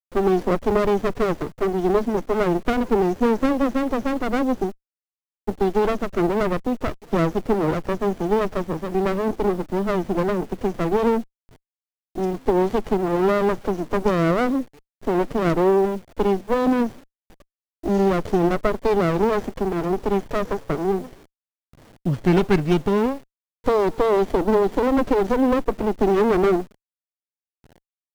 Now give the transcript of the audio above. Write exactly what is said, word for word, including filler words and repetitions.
comenzó a quemar esa casa. Cuando yo me asomé por la ventana, que me decían, salga, salga, salga, váyase. Entonces yo era sacando la gatica, ya se quemó la casa enseguida, pasó a salir la gente, nosotros a decirle a la gente que salieron, y todo se quemó la, las casitas de abajo, solo quedaron tres buenas, y aquí en la parte de la avenida se quemaron tres casas también. ¿Usted lo perdió todo? Todo, todo, eso, no, solo me quedó el celular porque lo tenía en la mano.